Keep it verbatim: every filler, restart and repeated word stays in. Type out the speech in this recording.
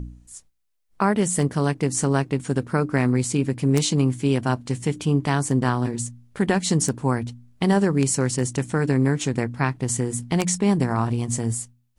Artists and collectives selected for the program receive a commissioning fee of up to fifteen thousand dollars, production support, and other resources to further nurture their practices and expand their audiences.